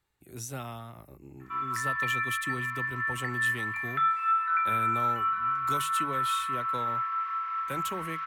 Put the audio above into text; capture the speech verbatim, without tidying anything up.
za, za to, że gościłeś w dobrym poziomie dźwięku. No, gościłeś jako ten człowiek,